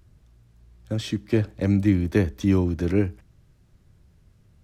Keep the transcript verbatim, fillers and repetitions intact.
그냥 쉽게 엠디 의대, 디오 의대를